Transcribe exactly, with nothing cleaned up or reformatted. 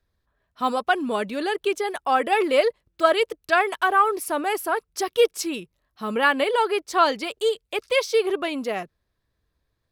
हम अपन modular kitchen ऑर्डरलेल त्वरित टर्नअराउंड समयसँ चकित छी। हमरा नहि लगैत छल जे ई एते शीघ्र बनि जायत!